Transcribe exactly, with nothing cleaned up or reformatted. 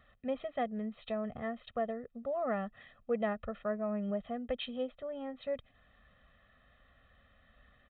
Missus Edmonstone asked whether Laura would not prefer going with him, but she hastily answered,